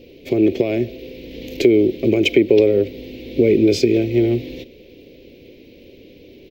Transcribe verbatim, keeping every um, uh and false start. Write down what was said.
Fun to play to a bunch of people that are waiting to see you, you know?